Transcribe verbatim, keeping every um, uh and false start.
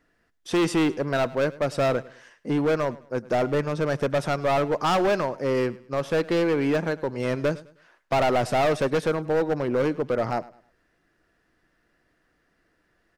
Sí, sí, me la puedes pasar. Y bueno, eh, tal vez no se me esté pasando algo. Ah, bueno, eh, no sé qué bebidas recomiendas para el asado. Sé que suena un poco como ilógico, pero ajá.